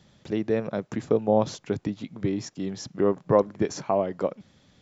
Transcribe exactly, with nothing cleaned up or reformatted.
play them I prefer more strategic based games probably that's how I got